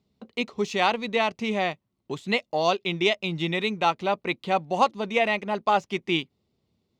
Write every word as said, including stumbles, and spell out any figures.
ਇੱਕ ਹੁਸ਼ਿਆਰ ਵਿਦਿਆਰਥੀ ਹੈ। ਉਸ ਨੇ ਆਲ ਇੰਡੀਆ ਇੰਜੀਨੀਅਰਿੰਗ ਦਾਖਲਾ ਪ੍ਰੀਖਿਆ ਬਹੁਤ ਵਧੀਆ ਰੈਂਕ ਨਾਲ ਪਾਸ ਕੀਤੀ।